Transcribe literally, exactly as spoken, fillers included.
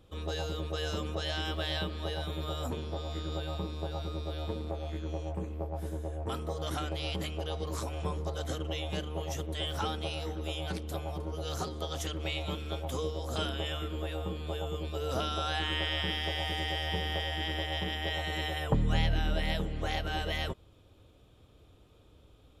만도다 하니 댕그러불 컴망보다 더링 에르로 슈땡 하니 우잉 알탕 모르가 할다가 셔밍 없는 토하야 무용 무용 무하야